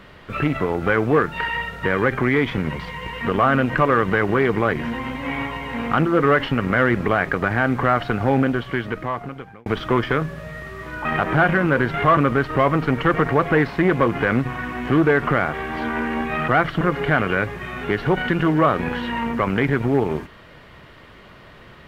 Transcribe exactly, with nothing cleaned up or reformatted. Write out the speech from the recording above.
The people, their work, their recreations, the line and color of their way of life. Under the direction of Mary Black of the Handcrafts and Home Industries Department of Nova Scotia, a pattern that is part of this province interpret what they see about them through their crafts. Craftsmen of Canada is hooked into rugs from native wool.